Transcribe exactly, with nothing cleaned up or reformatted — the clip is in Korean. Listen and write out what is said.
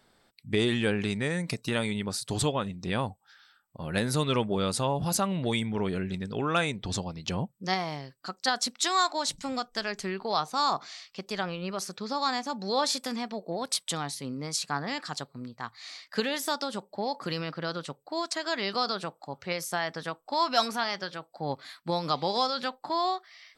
매일 열리는 개띠랑 유니버스 도서관인데요. 어, 랜선으로 모여서 화상 모임으로 열리는 온라인 도서관이죠. 네, 각자 집중하고 싶은 것들을 들고 와서 개띠랑 유니버스 도서관에서 무엇이든 해보고 집중할 수 있는 시간을 가져봅니다. 글을 써도 좋고 그림을 그려도 좋고 책을 읽어도 좋고 필사해도 좋고 명상해도 좋고 무언가 먹어도 좋고